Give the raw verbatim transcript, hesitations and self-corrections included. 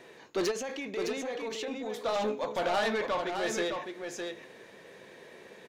तो जैसा कि डेली मैं क्वेश्चन पूछता हूँ पढ़ाए हुए टॉपिक में से